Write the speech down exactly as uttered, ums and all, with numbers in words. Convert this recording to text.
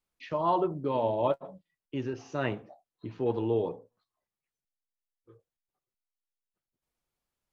child of God is a saint before the Lord.